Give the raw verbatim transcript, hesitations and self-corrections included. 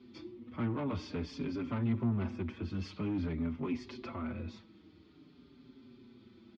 Pyrolysis is a valuable method for disposing of waste tires.